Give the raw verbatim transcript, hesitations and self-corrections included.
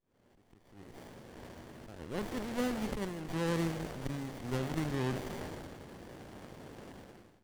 Once it is done, we can enjoy the lovely road